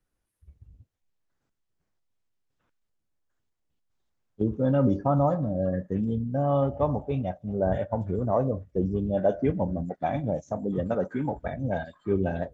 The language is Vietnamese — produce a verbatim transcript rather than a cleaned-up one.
Chị nó bị khó nói mà tự nhiên nó có một cái ngặt là em không hiểu nổi luôn, tự nhiên đã chiếu một một bản rồi xong bây giờ nó lại chiếu một bản là kêu là